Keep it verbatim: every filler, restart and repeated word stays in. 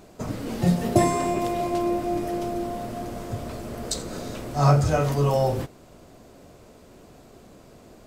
Uh, put out a little